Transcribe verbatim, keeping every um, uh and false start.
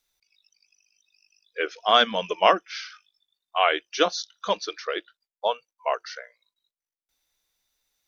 If I'm on the march, I just concentrate on marching.